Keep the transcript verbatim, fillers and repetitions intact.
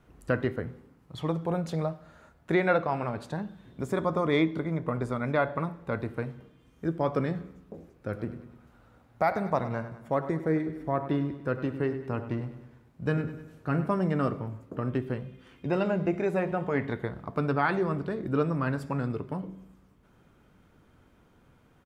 Thirty five சொல்கிறது புரிஞ்சுங்களா? Three hundred காமனாக வச்சுட்டேன். இந்த சைடு பார்த்தா ஒரு எயிட் இருக்குது, இங்கே டுவெண்ட்டி செவன் ரெண்டு ஆட் பண்ணால் தேர்ட்டி ஃபைவ். இது பார்த்தோன்னே தேர்ட்டி. பேட்டர்ன் பாருங்களேன், forty five forty thirty five thirty, தென் கன்ஃபார்மிங் என்ன இருக்கும் டுவெண்ட்டி ஃபைவ். இதெல்லாமே டிக்ரீஸ் ஆகிட்டு தான் போயிட்டுருக்கு. அப்போ இந்த வேல்யூ வந்துட்டு இதில் வந்து மைனஸ் பண்ணி வந்திருப்போம்.